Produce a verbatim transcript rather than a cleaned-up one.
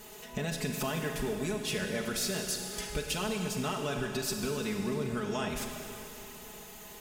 and has confined her to a wheelchair ever since. But Johnny has not let her disability ruin her life.